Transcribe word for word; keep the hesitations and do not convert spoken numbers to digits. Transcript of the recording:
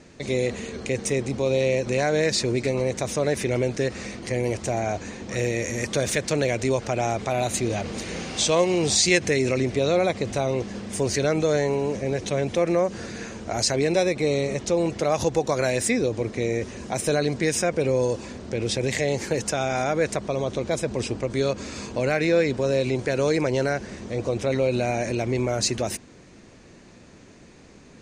Que, que este tipo de, de aves se ubiquen en esta zona y finalmente generen esta, eh, estos efectos negativos para, para la ciudad. Son siete hidrolimpiadoras las que están funcionando en, en estos entornos, a sabiendas de que esto es un trabajo poco agradecido, porque hace la limpieza, pero, pero se rigen estas aves, estas palomas torcaces, por sus propios horarios y puede limpiar hoy y mañana encontrarlo en la, en la misma situación.